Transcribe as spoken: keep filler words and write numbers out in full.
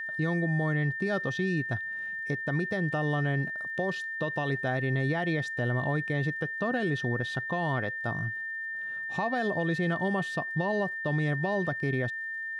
jonkunmoinen tieto siitä, että miten tällainen post-totalitäärinen järjestelmä oikein sitten todellisuudessa kaadetaan. Havel oli siinä omassa vallattomien valtakirjassa